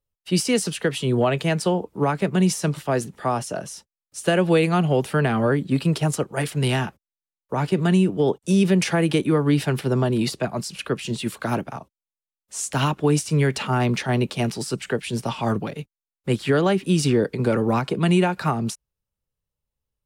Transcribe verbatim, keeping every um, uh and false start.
If you see a subscription you want to cancel, Rocket Money simplifies the process. Instead of waiting on hold for an hour, you can cancel it right from the app. Rocket Money will even try to get you a refund for the money you spent on subscriptions you forgot about. Stop wasting your time trying to cancel subscriptions the hard way. Make your life easier and go to rocket money dot com.